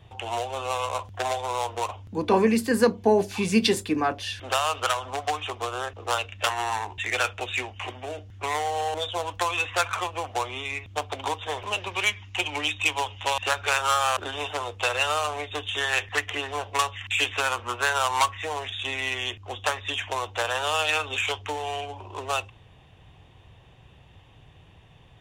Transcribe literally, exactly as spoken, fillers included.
Помога за, помога за отбора. Готови ли сте за по-физически матч? Да, здрав двубой ще бъде. Знаете, там се играе по-силно футбол, но ние сме готови за всякакъв двубой и сме подготвени. Сме добри футболисти в всяка една линия на терена. Мисля, че всеки един от нас ще се раздаде на максимум и ще си остави всичко на терена, защото, знаете,